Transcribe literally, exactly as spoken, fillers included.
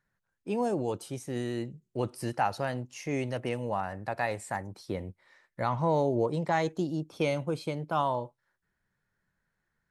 因为我其实我只打算去那边玩大概三天，然后我应该第一天会先到